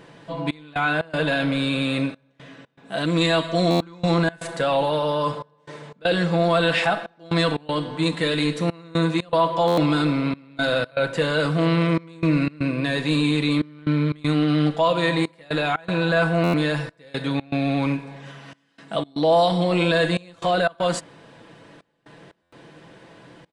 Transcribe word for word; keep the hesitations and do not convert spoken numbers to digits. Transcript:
رب العالمين أم يقولون افتراه بل هو الحق من ربك لتنذر قوما ما أتاهم من نذير من قبلك لعلهم يهتدون الله الذي خلق